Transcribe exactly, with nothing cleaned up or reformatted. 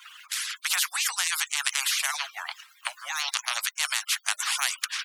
Because we live in a shallow world, a world of image and hype.